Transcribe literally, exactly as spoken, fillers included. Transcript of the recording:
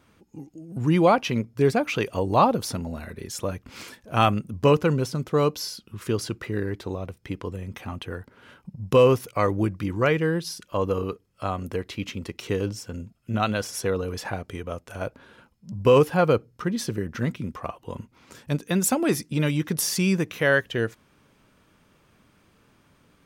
rewatching, there's actually a lot of similarities. Like um, both are misanthropes who feel superior to a lot of people they encounter. Both are would-be writers, although um, they're teaching to kids and not necessarily always happy about that. Both have a pretty severe drinking problem. And in some ways, you know, you could see the character